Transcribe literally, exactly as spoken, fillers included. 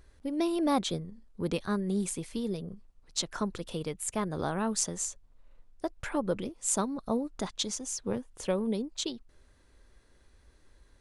We may imagine, with the uneasy feeling which a complicated scandal arouses, that probably some old duchesses were thrown in cheap.